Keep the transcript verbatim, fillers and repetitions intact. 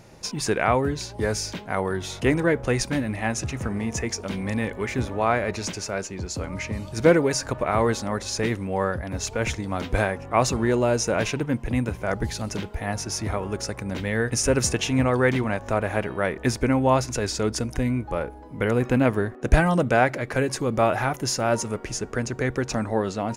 You said hours? Yes, hours. Getting the right placement and hand stitching for me takes a minute, which is why I just decided to use a sewing machine. It's better to waste a couple hours in order to save more, and especially my back. I also realized that I should have been pinning the fabrics onto the pants to see how it looks like in the mirror, instead of stitching it already when I thought I had it right. It's been a while since I sewed something, but better late than never. The pattern on the back, I cut it to about half the size of a piece of printer paper turned horizontal